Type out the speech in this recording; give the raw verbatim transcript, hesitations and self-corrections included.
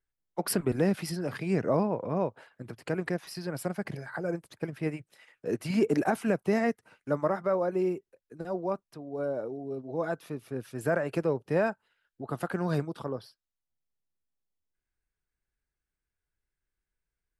اقسم بالله في سيزون اخير، اه اه. انت بتتكلم كده في سيزون، اصل انا فاكر الحلقه اللي انت بتتكلم فيها دي، دي القفله بتاعت لما راح بقى وقال ايه، نوت و- و- وهو قاعد في في في زرع كده وبتاع، وكان فاكر ان هو هيموت خلاص.